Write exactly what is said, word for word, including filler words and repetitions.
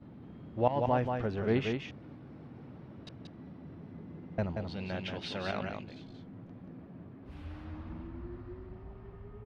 wildlife preservation, animals and natural surroundings.